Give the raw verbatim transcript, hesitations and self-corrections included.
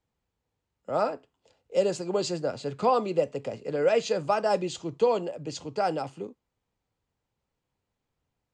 Right? Eres, the Gemara says no. So call me that the case. In a Reisha, Vadai Bischuta Naflu.